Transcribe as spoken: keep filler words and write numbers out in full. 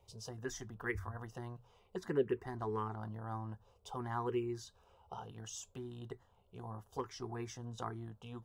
and say this should be great for everything. It's going to depend a lot on your own tonalities, uh, your speed, your fluctuations. Are you do you